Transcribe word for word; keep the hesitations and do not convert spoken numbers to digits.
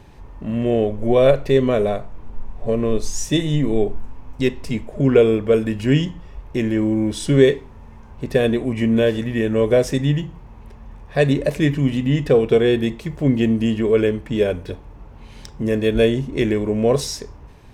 mo Guatemala hono C E O ƴetti kuulal balɗe joyi e lewru suwe hitande ujunnaji ɗiɗi e nogas e ɗiɗi haɗi athlète uji ɗi tawtorede kippu gendijo olympiade ñande nayyi e lewru mors